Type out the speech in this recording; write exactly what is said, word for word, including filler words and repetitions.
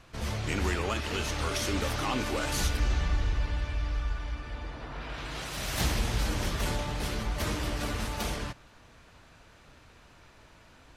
in relentless pursuit of conquest.